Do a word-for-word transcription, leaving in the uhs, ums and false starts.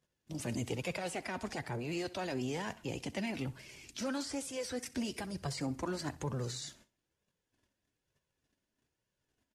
Fernet tiene que quedarse acá porque acá ha vivido toda la vida y hay que tenerlo. Yo no sé si eso explica mi pasión por los, por los